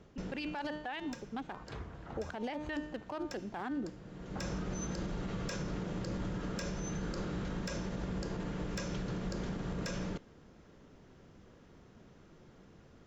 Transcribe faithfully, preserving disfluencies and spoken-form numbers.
فري بالستاين وتتمسح وخلاها سنسيتيف كونتنت عنده.